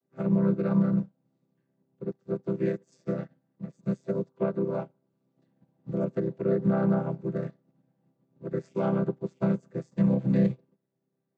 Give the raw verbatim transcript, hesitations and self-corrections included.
harmonogramem pro tuto věc nesnese odkladu a byla tedy projednána a bude odeslána do Poslanecké sněmovny.